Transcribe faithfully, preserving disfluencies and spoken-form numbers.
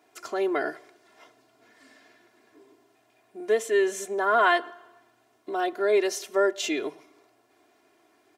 Disclaimer. This is not my greatest virtue.